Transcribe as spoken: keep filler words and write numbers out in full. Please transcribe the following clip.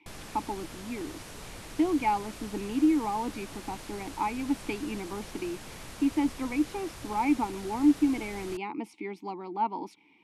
couple of years. Bill Gallus is a meteorology professor at Iowa State University. He says derechos thrive on warm, humid air in the atmosphere's lower levels,